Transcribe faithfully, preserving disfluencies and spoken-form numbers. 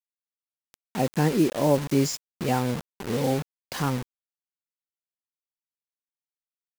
I can't eat all of this Yang Rou Tang.